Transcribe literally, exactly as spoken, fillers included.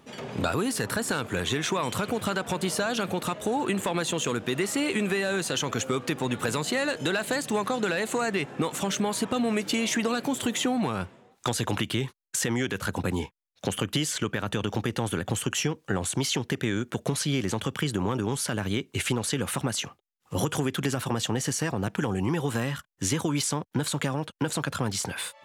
Bah oui, c'est très simple. J'ai le choix entre un contrat d'apprentissage, un contrat pro, une formation sur le P D C, une V A E sachant que je peux opter pour du présentiel, de la FEST ou encore de la F O A D. Non, franchement, c'est pas mon métier, je suis dans la construction, moi. Quand c'est compliqué, c'est mieux d'être accompagné. Constructis, l'opérateur de compétences de la construction, lance Mission T P E pour conseiller les entreprises de moins de onze salariés et financer leur formation. Retrouvez toutes les informations nécessaires en appelant le numéro vert zéro huit cents neuf cent quarante neuf cent quatre-vingt-dix-neuf.